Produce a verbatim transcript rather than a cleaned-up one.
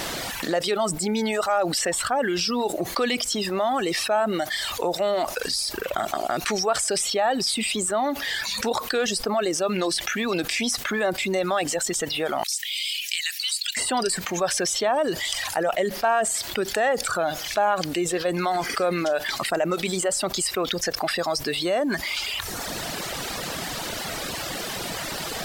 La violence diminuera ou cessera le jour où collectivement les femmes auront un pouvoir social suffisant pour que justement les hommes n'osent plus ou ne puissent plus impunément exercer cette violence. Et la construction de ce pouvoir social, alors elle passe peut-être par des événements comme enfin la mobilisation qui se fait autour de cette conférence de Vienne.